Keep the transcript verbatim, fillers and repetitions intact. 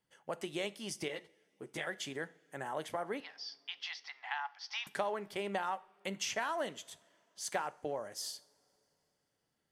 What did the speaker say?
what the Yankees did with Derek Jeter and Alex Rodriguez. It just didn't happen. Steve Cohen came out and challenged Scott Boras.